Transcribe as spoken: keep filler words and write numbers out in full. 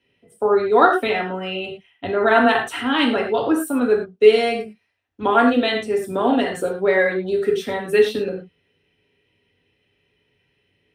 for your family? And around that time, like, what was some of the big monumentous moments of where you could transition the